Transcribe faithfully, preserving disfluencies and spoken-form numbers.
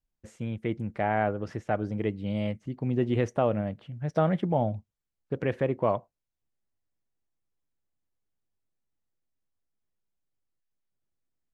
assim, feito em casa, você sabe os ingredientes, e comida de restaurante. Restaurante bom. Você prefere qual?